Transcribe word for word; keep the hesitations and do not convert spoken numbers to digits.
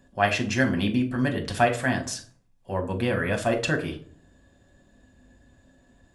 Why should Germany be permitted to fight France? Or Bulgaria fight Turkey?